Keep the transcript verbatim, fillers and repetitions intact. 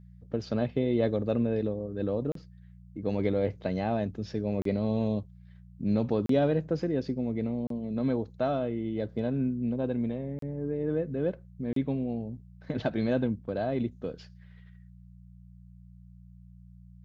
personajes y acordarme de, lo, de los otros, y como que los extrañaba, entonces como que no, no podía ver esta serie, así como que no, no me gustaba, y al final no la terminé de, de- de ver, me vi como la primera temporada y listo eso.